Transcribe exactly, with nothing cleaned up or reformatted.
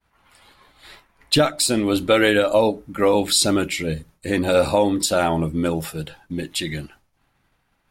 Jackson was buried at Oak Grove Cemetery in her hometown of Milford, Michigan.